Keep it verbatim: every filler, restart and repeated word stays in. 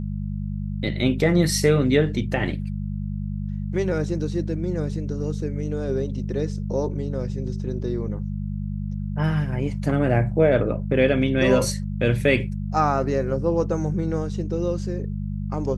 ¿En, en qué año se hundió el Titanic? mil novecientos siete, mil novecientos doce, mil novecientos veintitrés o mil novecientos treinta y uno. Ah, ahí esta no me la acuerdo, pero era mil novecientos No, doce. Perfecto. ah, bien, los dos votamos mil novecientos doce, ambos